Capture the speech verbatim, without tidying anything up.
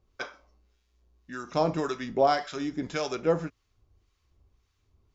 your contour to be black so you can tell the difference